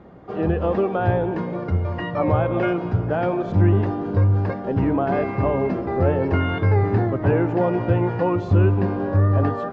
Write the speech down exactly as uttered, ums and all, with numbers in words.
Any other man, I might live down the street, and you might call me friend. But there's one thing for certain, and it's